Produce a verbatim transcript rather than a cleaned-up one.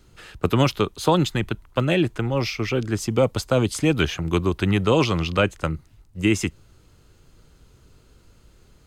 Потому что солнечные панели ты можешь уже для себя поставить в следующем году. Ты не должен ждать там десять